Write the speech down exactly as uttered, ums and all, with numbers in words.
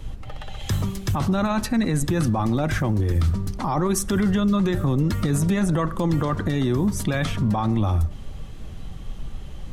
আপনারা আছেন এসবিএস বাংলার সঙ্গে। আরও স্টোরির জন্য দেখুন SBS dot com dot A you slash Bangla.